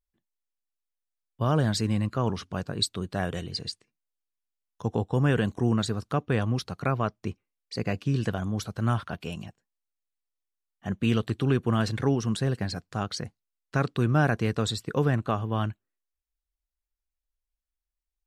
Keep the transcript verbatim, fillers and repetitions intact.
Vaaleansininen kauluspaita istui täydellisesti. Koko komeuden kruunasivat kapea musta kravatti sekä kiiltävän mustat nahkakengät. Hän piilotti tulipunaisen ruusun selkänsä taakse, tarttui määrätietoisesti ovenkahvaan